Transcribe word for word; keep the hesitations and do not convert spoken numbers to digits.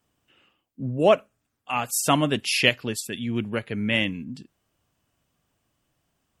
what are some of the checklists that you would recommend